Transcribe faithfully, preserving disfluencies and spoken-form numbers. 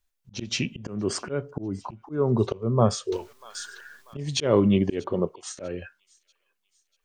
Dzieci idą do sklepu i kupują gotowe masło. Nie widziały nigdy, jak ono powstaje.